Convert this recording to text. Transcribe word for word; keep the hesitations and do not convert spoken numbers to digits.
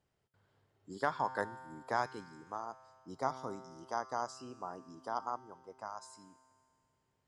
而家學緊瑜伽嘅姨媽，而家去宜家家私買而家啱用嘅家私